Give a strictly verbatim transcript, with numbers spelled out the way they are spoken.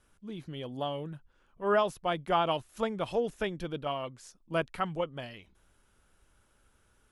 Leave me alone, or else by God I'll fling the whole thing to the dogs, let come what may."